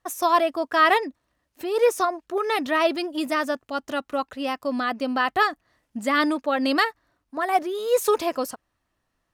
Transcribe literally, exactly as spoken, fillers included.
सरेको कारण फेरि सम्पूर्ण ड्राइभिङ इजाजतपत्र प्रक्रियाको माध्यमबाट जानुपर्नेमा मलाई रिस उठेको छ।